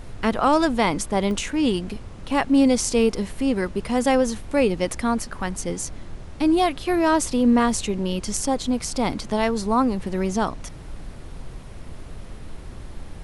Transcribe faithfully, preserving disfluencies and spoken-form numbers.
At all events, that intrigue kept me in a state of fever because I was afraid of its consequences, and yet curiosity mastered me to such an extent that I was longing for the result.